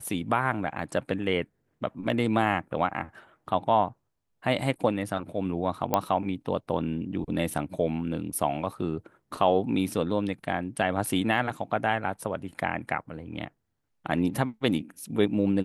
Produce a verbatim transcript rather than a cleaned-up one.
ษีบ้างแต่อาจจะเป็นเรทแบบไม่ได้มากแต่ว่าอ่ะเขาก็ให้ให้คนในสังคมรู้อะครับว่าเขามีตัวตนอยู่ในสังคมหนึ่งสองก็คือเขามีส่วนร่วมในการจ่ายภาษีนะแล้วเขาก็ได้รัฐสวัสดิการกลับอะไรเงี้ยอันนี้ถ้าเป็นอีกมุมหนึ่ง